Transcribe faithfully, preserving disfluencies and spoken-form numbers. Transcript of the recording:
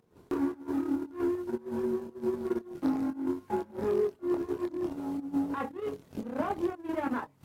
Aquí, Radio Miramar.